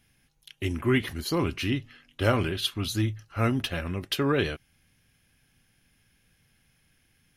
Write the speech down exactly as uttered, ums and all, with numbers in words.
In Greek mythology, Daulis was the hometown of Tereia.